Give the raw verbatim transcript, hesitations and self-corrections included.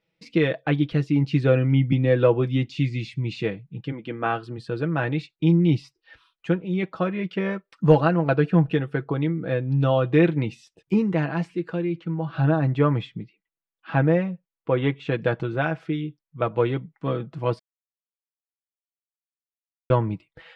که اگه کسی این چیزا رو میبینه لابد یه چیزیش میشه. این که میگه مغز میسازه معنیش این نیست، چون این یه کاریه که واقعا اونقدر که ممکنه فکر کنیم نادر نیست. این در اصل کاریه که ما همه انجامش میدیم، همه با یک شدت و ضعفی و با یه فاصله انجام میدیم.